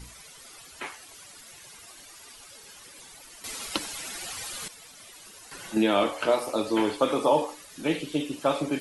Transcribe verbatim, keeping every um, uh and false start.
Ja, krass. Also ich fand das auch richtig, richtig krass mit dem